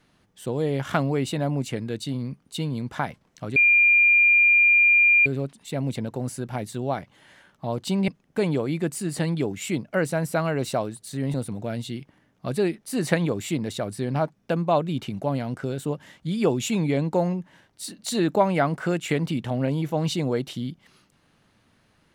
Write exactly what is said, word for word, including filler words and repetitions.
所谓捍卫现在目前的经营经营派，好，就就是说现在目前的公司派之外，好，今天更有一个自称友讯二三三二的小职员有什么关系？好，这自称友讯的小职员，他登报力挺光洋科，说以友讯员工致光洋科全体同仁一封信为题。